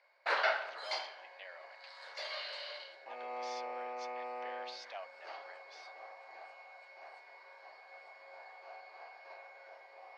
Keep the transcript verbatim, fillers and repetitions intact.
Relatively narrow, ebony swords, and bare stout neck ribs.